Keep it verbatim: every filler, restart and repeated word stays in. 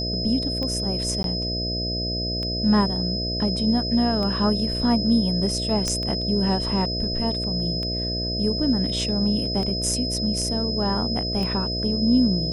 The beautiful slave said, "Madam, I do not know how you find me in this dress that you have had prepared for me. Your women assure me that it suits me so well that they hardly knew me.